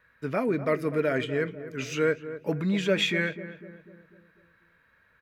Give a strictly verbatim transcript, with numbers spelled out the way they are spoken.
pokazywały bardzo wyraźnie, że obniża się